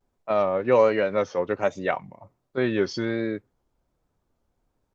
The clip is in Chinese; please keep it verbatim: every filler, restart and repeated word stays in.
呃幼儿园的时候就开始养嘛，所以也是